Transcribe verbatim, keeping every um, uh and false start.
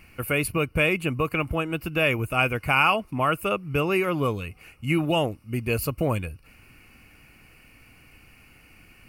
their Facebook page and book an appointment today with either Kyle, Martha, Billy, or Lily. You won't be disappointed.